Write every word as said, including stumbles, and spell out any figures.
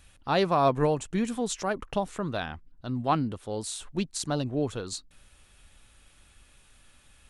Ivar brought beautiful striped cloth from there, and wonderful, sweet-smelling waters.